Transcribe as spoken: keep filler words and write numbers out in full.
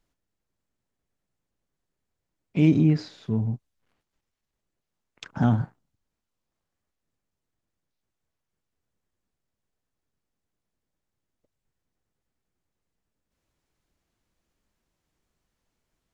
Isso. Ah,